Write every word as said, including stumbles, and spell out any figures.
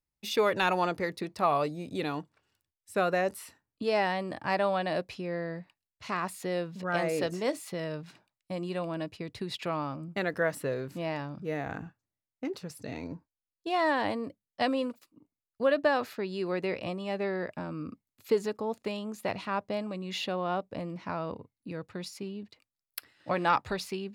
short and I don't want to appear too tall. You you know, so that's yeah, and I don't want to appear passive right. and submissive, and you don't want to appear too strong and aggressive. Yeah, yeah, interesting. Yeah, and I mean, what about for you? Are there any other um, physical things that happen when you show up and how you're perceived or not perceived?